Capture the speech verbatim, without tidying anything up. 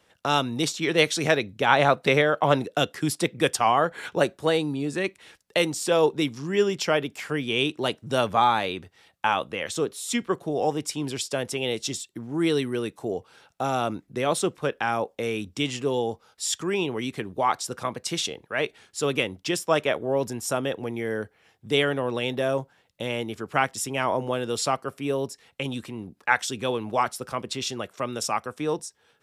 Um, this year they actually had a guy out there on acoustic guitar, like playing music. And so they've really tried to create like the vibe out there. So it's super cool. All the teams are stunting and it's just really, really cool. Um, they also put out a digital screen where you could watch the competition, right? So again, just like at Worlds and Summit, when you're there in Orlando, and if you're practicing out on one of those soccer fields and you can actually go and watch the competition like from the soccer fields,